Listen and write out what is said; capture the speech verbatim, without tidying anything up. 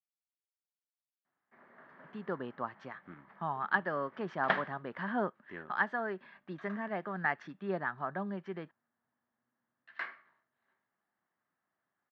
猪都袂大只，嗯，吼、哦，啊，都介绍无通袂较好，对，哦、啊，所以伫庄脚来讲，若饲猪的人吼，拢会即、這个。